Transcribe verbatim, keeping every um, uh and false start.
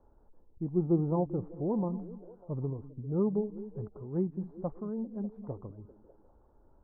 It was the result of four months of the most noble and courageous suffering and struggling.